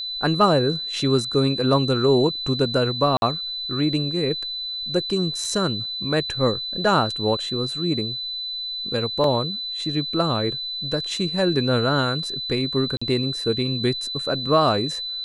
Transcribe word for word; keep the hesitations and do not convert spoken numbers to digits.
And while she was going along the road to the darbar, reading it, the king's son met her and asked what she was reading, whereupon she replied that she held in her hands a paper containing certain bits of advice